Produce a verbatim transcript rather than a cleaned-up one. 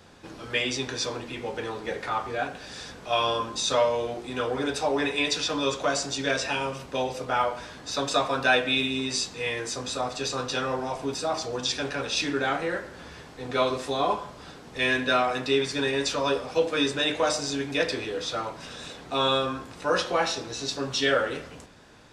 amazing because so many people have been able to get a copy of that. Um, so, you know, we're going to talk, we're going to answer some of those questions you guys have, both about some stuff on diabetes and some stuff just on general raw food stuff. So we're just going to kind of shoot it out here and go with the flow. And, uh, and David's going to answer all, hopefully as many questions as we can get to here. So, um, first question, this is from Jerry.